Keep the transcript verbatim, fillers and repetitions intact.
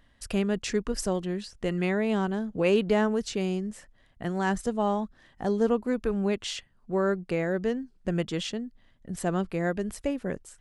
came a troop of soldiers, then Mariana, weighed down with chains, and last of all, a little group in which were Garabin, the magician, and some of Garabin's favorites.